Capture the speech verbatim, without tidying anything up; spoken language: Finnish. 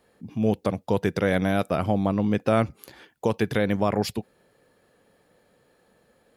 muuttanut kotitreenejä tai hommannut mitään kotitreenin varustu.